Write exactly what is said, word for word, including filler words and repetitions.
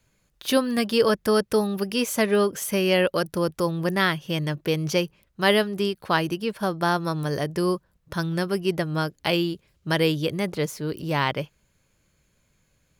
ꯆꯨꯝꯅꯒꯤ ꯑꯣꯇꯣ ꯇꯣꯡꯕꯒꯤ ꯁꯔꯨꯛ share auto ꯇꯣꯡꯕꯅ ꯍꯦꯟꯅ ꯄꯦꯟꯖꯩ, ꯃꯔꯝꯗꯤ ꯈ꯭ꯋꯥꯏꯗꯒꯤ ꯐꯕ ꯃꯃꯜ ꯑꯗꯨ ꯐꯪꯅꯕꯒꯤꯗꯃꯛ ꯑꯩ ꯃꯔꯩ ꯌꯦꯠꯅꯗ꯭ꯔꯁꯨ ꯌꯥꯔꯦ꯫